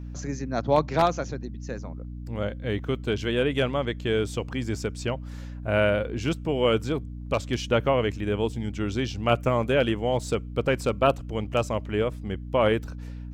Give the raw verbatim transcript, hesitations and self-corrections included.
séries éliminatoires grâce à ce début de saison-là. Ouais, écoute, je vais y aller également avec euh, surprise-déception. Euh, juste pour euh, dire, parce que je suis d'accord avec les Devils du New Jersey, je m'attendais à les voir se, peut-être se battre pour une place en play-off, mais pas être